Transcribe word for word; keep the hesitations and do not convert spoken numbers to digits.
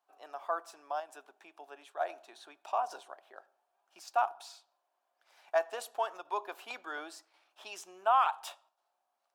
in the hearts and minds of the people that he's writing to. So he pauses right here. He stops. At this point in the book of Hebrews, he's not